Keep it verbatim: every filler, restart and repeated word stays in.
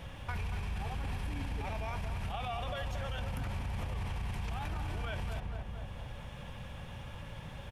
Araba. Abi arabayı çıkarın.